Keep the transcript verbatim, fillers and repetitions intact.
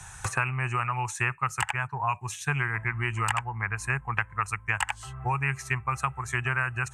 Cell में जो है ना वो सेव कर सकते हैं। तो आप उससे रिलेटेड भी जो है ना वो मेरे से कॉन्टेक्ट कर सकते हैं। बहुत ही एक सिंपल सा प्रोसीजर है। जस्ट